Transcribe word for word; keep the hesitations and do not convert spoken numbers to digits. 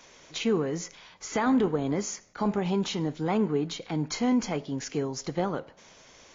matures, sound awareness, comprehension of language and turn-taking skills develop.